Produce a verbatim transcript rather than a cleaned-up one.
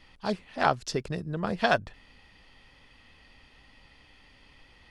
I have taken it into my head.